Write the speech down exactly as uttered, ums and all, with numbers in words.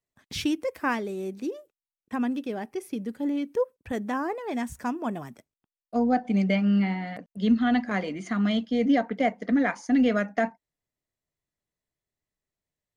ශීත කාලයේදී තමන්ගේ ගෙවත්තේ සිදු කළ යුතු ප්‍රධාන වෙනස්කම් මොනවද? ඔව් අත්තිනේ දැන් ගිම්හාන කාලයේදී සමයකයේදී අපිට ඇත්තටම ලස්සන ගෙවත්තක්